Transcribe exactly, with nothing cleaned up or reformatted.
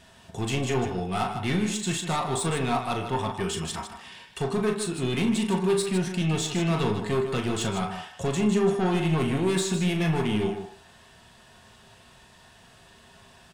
個人情報が流出した恐れがあると発表しました。特別臨時特別給付金の支給などを請け負った業者が個人情報入りの ユーエスビー メモリーを